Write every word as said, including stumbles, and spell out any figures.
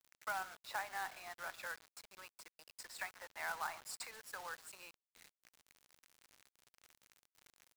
from China and Russia are continuing to meet to strengthen their alliance too. So we're seeing